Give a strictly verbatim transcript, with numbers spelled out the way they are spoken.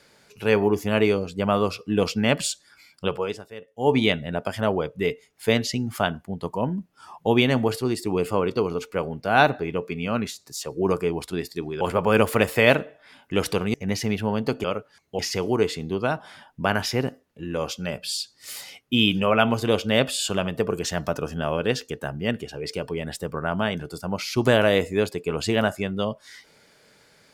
revolucionarios llamados los N E P S, lo podéis hacer o bien en la página web de fencing fan punto com o bien en vuestro distribuidor favorito. Vosotros preguntar, pedir opinión y seguro que vuestro distribuidor os va a poder ofrecer los tornillos en ese mismo momento que seguro y sin duda van a ser los N E P S. Y no hablamos de los N E P S solamente porque sean patrocinadores, que también, que sabéis que apoyan este programa y nosotros estamos súper agradecidos de que lo sigan haciendo.